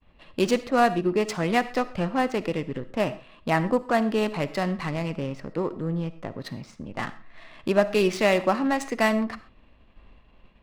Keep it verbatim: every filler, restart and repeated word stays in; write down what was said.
이집트와 미국의 전략적 대화 재개를 비롯해 양국 관계의 발전 방향에 대해서도 논의했다고 전했습니다. 이 밖에 이스라엘과 하마스 간